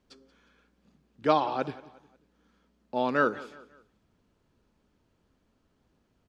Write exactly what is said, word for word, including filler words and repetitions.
God on earth.